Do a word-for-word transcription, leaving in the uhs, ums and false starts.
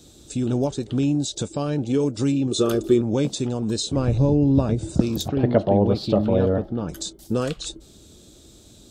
If you know what it means to find your dreams, I've been waiting on this my whole life. These dreams be waking me up at night. Night.